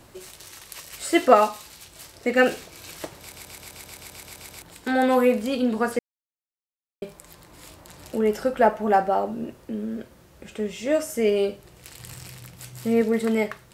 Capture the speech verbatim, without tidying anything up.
Je sais pas. C'est comme... On aurait dit une brosse à... Ou les trucs là pour la barbe. Je te jure, c'est... C'est révolutionnaire.